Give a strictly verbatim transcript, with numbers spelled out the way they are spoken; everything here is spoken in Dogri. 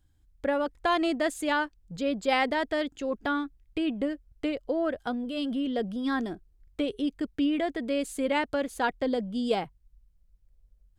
प्रवक्ता ने दस्सेआ जे जैदातर चोटां ढिड्ड ते होर अंगें गी लग्गियां न ते इक पीड़त दे सिरै पर सट्ट लग्गी ऐ।